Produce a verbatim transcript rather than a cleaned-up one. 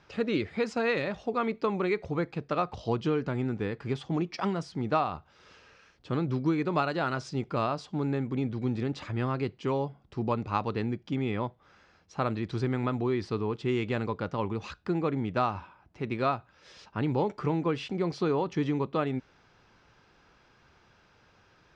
테디, 회사에 호감 있던 분에게 고백했다가 거절당했는데 그게 소문이 쫙 났습니다. 저는 누구에게도 말하지 않았으니까 소문낸 분이 누군지는 자명하겠죠. 두 번 바보 된 느낌이에요. 사람들이 두세 명만 모여 있어도 제 얘기하는 것 같아 얼굴이 화끈거립니다. 테디가 아니 뭐 그런 걸 신경 써요. 죄 지은 것도 아닌데.